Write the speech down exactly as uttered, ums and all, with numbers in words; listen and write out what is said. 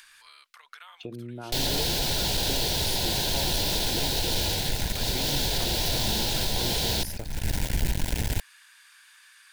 programu, który na